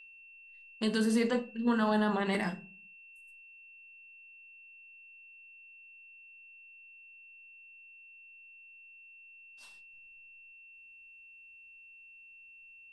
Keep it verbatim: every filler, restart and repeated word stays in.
Entonces siento que es una buena manera.